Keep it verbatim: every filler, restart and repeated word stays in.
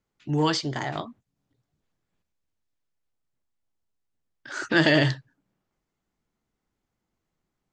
무엇인가요? 네.